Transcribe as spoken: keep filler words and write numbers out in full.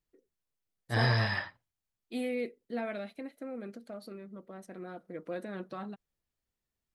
¿sabes? Ah, Y la verdad es que en este momento Estados Unidos no puede hacer nada porque puede tener todas las